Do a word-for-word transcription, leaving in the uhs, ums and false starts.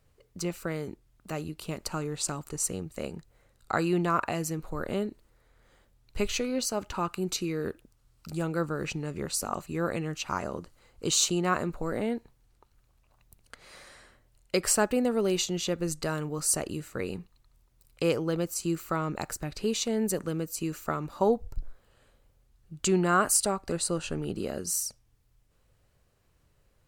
different that you can't tell yourself the same thing? Are you not as important? Picture yourself talking to your younger version of yourself, your inner child. Is she not important? Accepting the relationship is done will set you free. It limits you from expectations. It limits you from hope. Do not stalk their social medias.